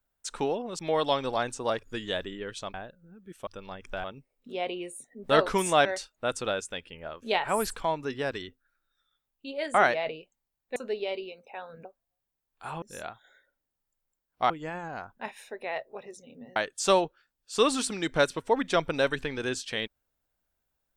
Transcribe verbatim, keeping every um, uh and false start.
It's cool. It's more along the lines of like the Yeti or something. That'd be fun than like that one. Yetis. They're Kunlite. Or... That's what I was thinking of. Yes. I always call him the Yeti. He is All a right. Yeti. There's the Yeti in Calendar. Oh, yeah. Right. Oh, yeah. I forget what his name is. All right. So, so those are some new pets. Before we jump into everything that is changed,